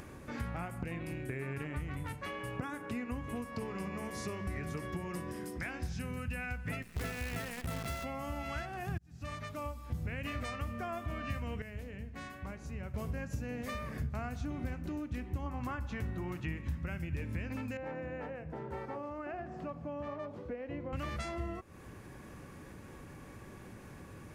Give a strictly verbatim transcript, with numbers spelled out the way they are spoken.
aprenderei, pra que no futuro, num sorriso puro, me ajude a viver. Com esse socorro, perigo eu não corro de morrer. Mas se acontecer, a juventude toma uma atitude pra me defender. Com esse socorro, perigo eu não corro.